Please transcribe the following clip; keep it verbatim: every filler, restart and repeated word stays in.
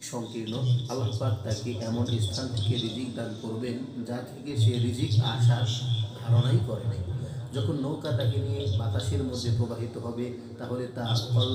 সংকীর্ণ। আল্লাহ পাক তাকে এমন স্থান থেকে রিজিক দান করবেন যা থেকে সে রিজিক আসার ধারণাই করে নাই। যখন নৌকা তাকে নিয়ে বাতাসের মধ্যে প্রবাহিত হবে তাহলে তা